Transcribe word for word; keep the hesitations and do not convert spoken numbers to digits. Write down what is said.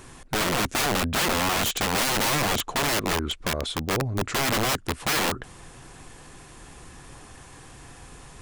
The only thing we're doing is to ride on as quietly as possible and try to work the fort.